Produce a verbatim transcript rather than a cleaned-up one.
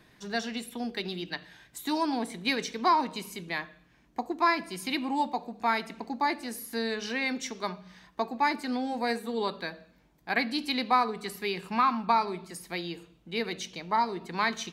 Даже рисунка не видно. Все носит. Девочки, балуйте себя. Покупайте серебро, покупайте, покупайте с жемчугом, покупайте новое золото. Родители, балуйте своих, мам, балуйте своих. Девочки, балуйте, мальчики.